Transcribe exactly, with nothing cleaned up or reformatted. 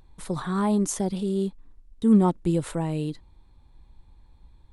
"Hind," said he, "do not be afraid.